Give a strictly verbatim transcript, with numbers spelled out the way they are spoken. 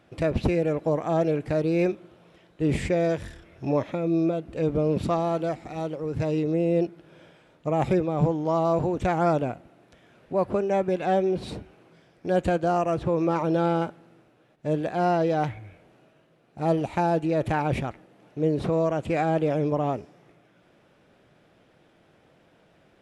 تفسير القرآن الكريم للشيخ محمد بن صالح العثيمين رحمه الله تعالى. وكنا بالأمس نتدارس معنى الآية الحادية عشر من سورة آل عمران.